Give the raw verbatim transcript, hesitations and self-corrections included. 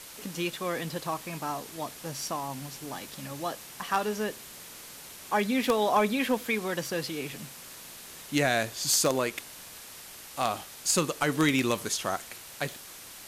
detour into talking about what the song was like. You know, what, how does it, our usual, our usual free word association. Yeah, so like, uh, so th- I really love this track. I,